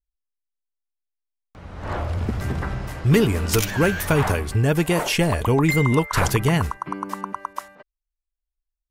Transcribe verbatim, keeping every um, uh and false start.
Millions of great photos never get shared or even looked at again.